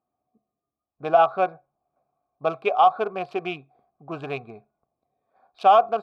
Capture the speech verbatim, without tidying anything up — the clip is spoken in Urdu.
بالآخر بلکہ آخر میں سے بھی گزریں گے۔ سعد